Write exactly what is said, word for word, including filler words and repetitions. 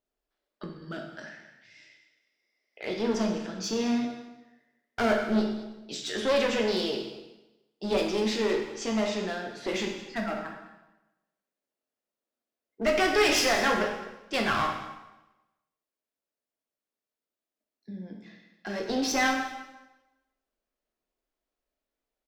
嗯，又在你房间，呃，你所以就是你眼睛是现在是能随时看到它。那跟对视，那我们电脑，嗯，呃，音箱，